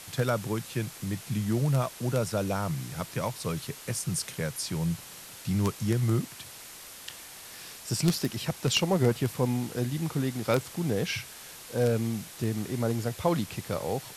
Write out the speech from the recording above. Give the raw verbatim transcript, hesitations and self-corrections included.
Tellerbrötchen mit Liona oder Salami. Habt ihr auch solche Essenskreationen, die nur ihr mögt? Das ist lustig, ich habe das schon mal gehört hier vom äh, lieben Kollegen Ralf Gunesch, ähm, dem ehemaligen Sankt Pauli-Kicker auch.